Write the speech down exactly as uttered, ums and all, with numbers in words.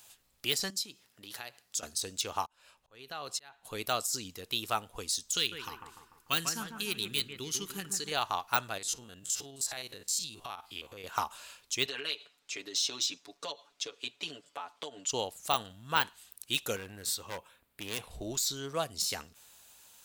别生气，离开，转身就好。回到家，回到自己的地方会是最好。晚上夜里面读书看资料好，安排出门出差的计划也会好。觉得累，觉得休息不够，就一定把动作放慢。一个人的时候，别胡思乱想。